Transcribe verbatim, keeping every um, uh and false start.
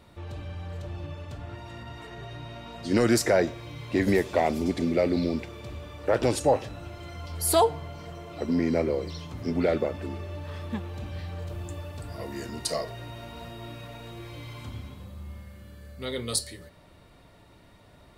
You know, this guy gave me a gun with Ngulalo Mund. Right on spot. So? I mean, I know. Ngulal Bantu. How we are not out. I'm not going to spirit.